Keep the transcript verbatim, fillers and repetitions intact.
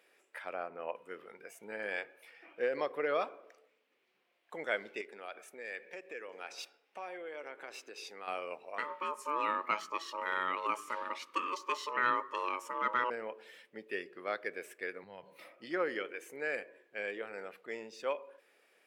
からの部分ですね。えー、まあこれは今回見ていくのはですね、ペテロが失敗をやらかしてしまう、完璧にやらかしてしまう、イエス様を否定してしまうというそんな場面を見ていくわけですけれども、いよいよですね、ヨハネの福音書